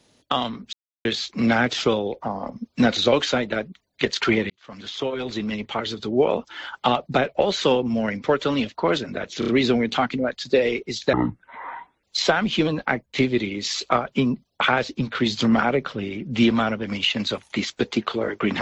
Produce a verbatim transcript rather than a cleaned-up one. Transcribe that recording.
Um, there's natural um, nitrous oxide that gets created from the soils in many parts of the world. Uh, but also, more importantly, of course, and that's the reason we're talking about today, is that some human activities uh, in, has increased dramatically the amount of emissions of this particular greenhouse